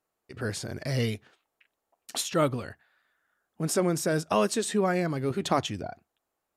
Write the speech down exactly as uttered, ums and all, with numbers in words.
person, a struggler. When someone says, oh, it's just who I am, I go, who taught you that?